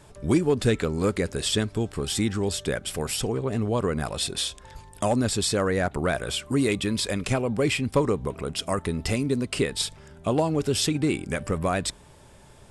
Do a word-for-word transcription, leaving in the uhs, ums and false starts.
We will take a look at the simple procedural steps for soil and water analysis. All necessary apparatus, reagents, and calibration photo booklets are contained in the kits, along with a C D that provides